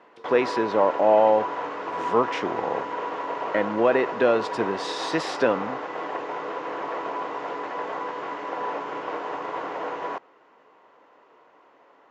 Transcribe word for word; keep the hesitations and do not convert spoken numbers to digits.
Places are all virtual, and what it does to the system